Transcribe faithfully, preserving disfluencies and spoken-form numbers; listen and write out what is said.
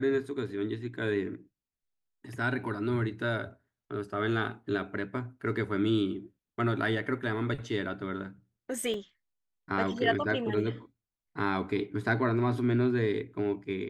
En esta ocasión, Jessica, de estaba recordando ahorita cuando estaba en la, en la prepa, creo que fue mi, bueno, allá creo que le llaman bachillerato, ¿verdad? Sí, Ah, ok, me bachillerato estaba primaria. acordando, ah, ok, me estaba acordando más o menos de como que